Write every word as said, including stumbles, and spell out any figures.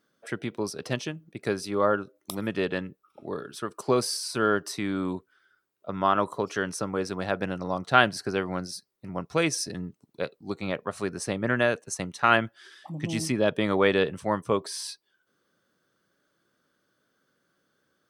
for people's attention because you are limited and we're sort of closer to a monoculture in some ways than we have been in a long time, just because everyone's in one place and looking at roughly the same internet at the same time. Mm-hmm. Could you see that being a way to inform folks?